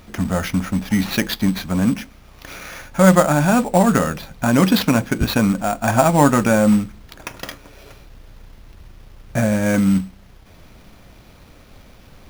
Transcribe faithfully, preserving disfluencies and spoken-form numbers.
conversion from three sixteenths of an inch. However, I have ordered, I noticed when I put this in, I, I have ordered um, um,